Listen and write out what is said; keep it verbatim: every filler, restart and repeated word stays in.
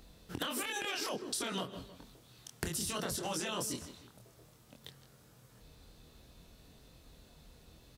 Dans vingt-deux jours seulement, pétition est osé lancer.